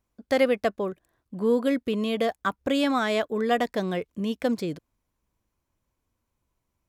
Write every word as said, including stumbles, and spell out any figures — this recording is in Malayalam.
ഉത്തരവിട്ടപ്പോൾ ഗൂഗിൾ പിന്നീട് അപ്രിയമായ ഉള്ളടക്കങ്ങൾ നീക്കം ചെയ്തു.